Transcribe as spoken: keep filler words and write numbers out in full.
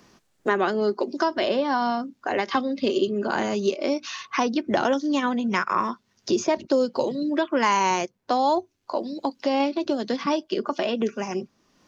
mà mọi người cũng có vẻ uh, gọi là thân thiện, gọi là dễ hay giúp đỡ lẫn nhau này nọ. Chị sếp tôi cũng rất là tốt, cũng ok. Nói chung là tôi thấy kiểu có vẻ được làm